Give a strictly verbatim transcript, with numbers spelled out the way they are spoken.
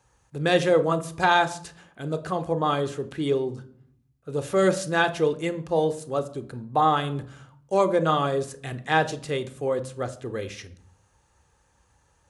The measure once passed and the compromise repealed, the first natural impulse was to combine, organize, and agitate for its restoration.